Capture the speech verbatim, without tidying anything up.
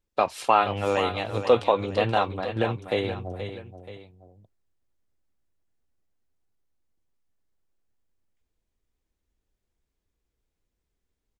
ปรับฟังอะไรเงี้ยคุณต้นพอมีแนะนำไหมเรื่องเพลงอะไร